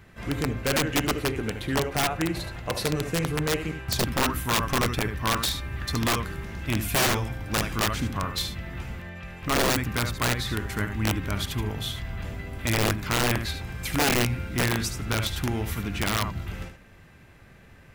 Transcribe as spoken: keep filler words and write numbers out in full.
We can better duplicate the material properties of some of the things we're making. Support for our prototype parts to look and feel like production parts. In order to make the best bikes here at Trek, we need the best tools. And Connex three is the best tool for the job.